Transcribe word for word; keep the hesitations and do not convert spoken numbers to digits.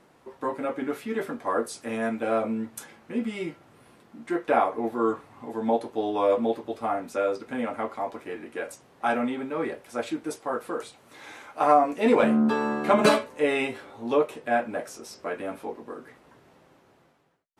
broken up into a few different parts and um, maybe dripped out over over multiple uh, multiple times, as depending on how complicated it gets. I don't even know yet because I shoot this part first. Um, anyway, coming up, a look at Nexus by Dan Fogelberg.